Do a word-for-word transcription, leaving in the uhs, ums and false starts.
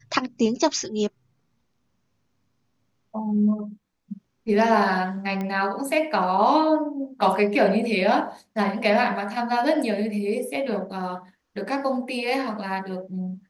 thăng tiến trong sự nghiệp. Ờ, thì ra là ngành nào cũng sẽ có có cái kiểu như thế á, là những cái bạn mà tham gia rất nhiều như thế sẽ được ờ, được các công ty ấy hoặc là được